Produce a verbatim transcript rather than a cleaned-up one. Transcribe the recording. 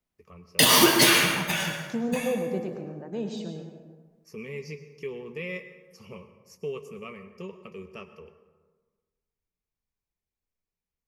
って感じだった。実況の方も出てくるんだね、一緒に。そう、名実況でそのスポーツの場面とあと歌と